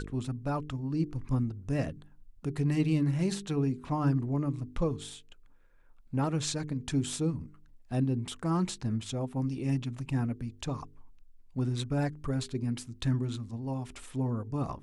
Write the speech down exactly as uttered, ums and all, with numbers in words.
was about to leap upon the bed, the Canadian hastily climbed one of the posts, not a second too soon, and ensconced himself on the edge of the canopy top, with his back pressed against the timbers of the loft floor above.